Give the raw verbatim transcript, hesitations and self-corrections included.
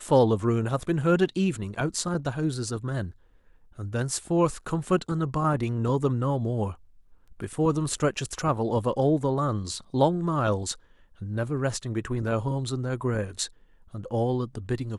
Fall of ruin hath been heard at evening outside the houses of men, and thenceforth comfort and abiding know them no more. Before them stretcheth travel over all the lands, long miles, and never resting between their homes and their graves, and all at the bidding of